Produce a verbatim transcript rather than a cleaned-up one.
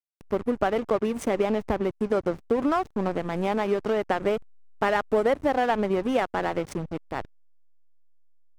por culpa del COVID se habían establecido dos turnos, uno de mañana y otro de tarde, para poder cerrar a mediodía para desinfectar.